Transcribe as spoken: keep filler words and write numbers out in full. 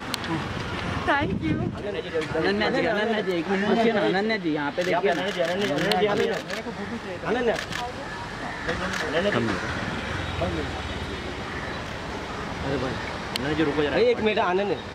Thank you. Ananya जी, अनन्या जी एक minute पूछिए ना। अनन्या जी यहाँ पे देखिए। अनन्या जी, अनन्या जी अनन्या अरे भाई अनन्या जी रुको जरा एक मिनट। अनन्या